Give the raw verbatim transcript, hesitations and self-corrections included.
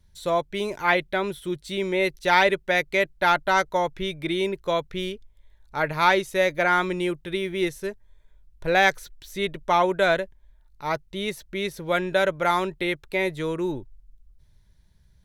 Shopping item सूचीमे चारि packet Tata coffee green coffee, अढ़ाइ सए ग्राम न्यूट्रीविश फ्लैक्स सीड पाउडर आ तीस पीस वंडर ब्राउन टेपकेँ जोड़ू।